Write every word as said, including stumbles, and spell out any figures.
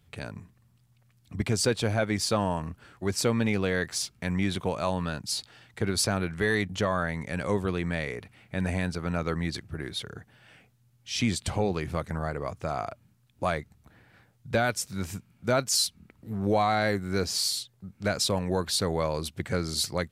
Ken. Because such a heavy song with so many lyrics and musical elements could have sounded very jarring and overly made in the hands of another music producer. She's totally fucking right about that. Like, that's the th- that's why this that song works so well, is because, like